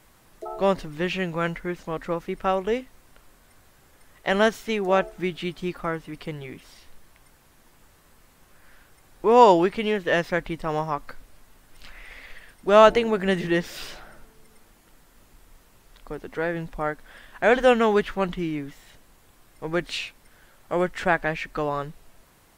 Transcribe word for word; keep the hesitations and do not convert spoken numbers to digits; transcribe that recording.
Go into Vision Gran Turismo Trophy probably. And let's see what V G T cars we can use. Whoa, we can use the S R T Tomahawk. Well, I think we're gonna do this. Go to the driving park. I really don't know which one to use. Or which or what track I should go on.